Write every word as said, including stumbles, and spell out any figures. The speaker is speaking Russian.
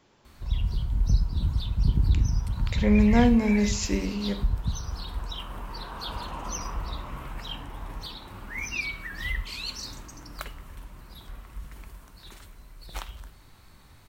Криминальная Россия.